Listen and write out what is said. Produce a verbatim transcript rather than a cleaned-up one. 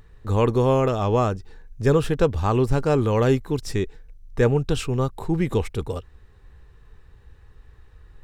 ঘড়ঘড় আওয়াজ যেন সেটা ভালো থাকার লড়াই করছে, তেমনটা শোনা খুবই কষ্টকর।